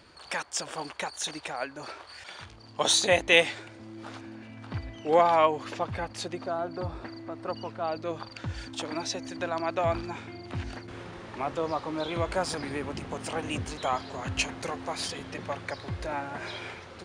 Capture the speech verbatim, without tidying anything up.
Cazzo, fa un cazzo di caldo. Ho sete. Wow, fa cazzo di caldo. Fa troppo caldo. C'è una sete della Madonna. Madonna, ma come arrivo a casa mi bevo tipo tre litri d'acqua. C'ho troppa sete, porca puttana.